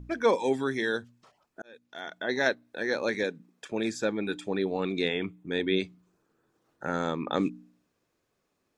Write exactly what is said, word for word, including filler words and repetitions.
I'm gonna go over here. I, I got I got like a twenty-seven to twenty-one game maybe. Um, I'm